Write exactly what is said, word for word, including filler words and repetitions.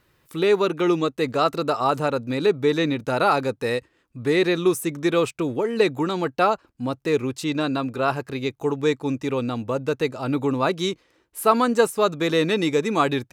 ಫ್ಲೇವರ್ಗಳು ಮತ್ತೆ ಗಾತ್ರದ ಆಧಾರದ್ಮೇಲೆ ಬೆಲೆ ನಿರ್ಧಾರ ಆಗತ್ತೆ. ಬೇರೆಲ್ಲೂ ಸಿಗ್ದಿರೋಷ್ಟು ಒಳ್ಳೆ ಗುಣಮಟ್ಟ ಮತ್ತೆ ರುಚಿನ ನಮ್ ಗ್ರಾಹಕ್ರಿಗೆ ಕೊಡ್ಬೇಕೂಂತಿರೋ ನಮ್ ಬದ್ಧತೆಗ್ ಅನುಗುಣ್ವಾಗಿ ಸಮಂಜಸ್ವಾದ್ ಬೆಲೆನೇ ನಿಗದಿ ಮಾಡಿರ್ತೀವಿ.